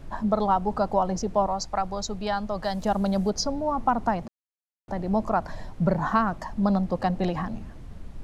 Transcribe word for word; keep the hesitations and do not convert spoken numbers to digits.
Berlabuh ke koalisi poros Prabowo Subianto, Ganjar menyebut semua partai Demokrat berhak menentukan pilihannya.